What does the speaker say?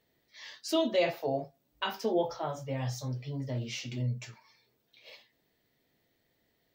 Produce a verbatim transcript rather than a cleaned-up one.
So therefore, after work hours, there are some things that you shouldn't do.